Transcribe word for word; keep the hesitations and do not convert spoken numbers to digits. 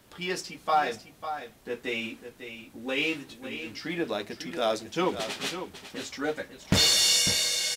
P S T five that they that they lathed and treated like a two thousand two. It's terrific. It's terrific.